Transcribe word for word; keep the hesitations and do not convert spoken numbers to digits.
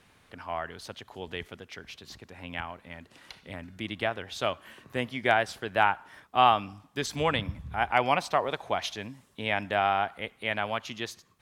and hard. It was such a cool day for the church to just get to hang out and and be together. So thank you guys for that. Um, this morning, I, I want to start with a question, and uh, and I want you just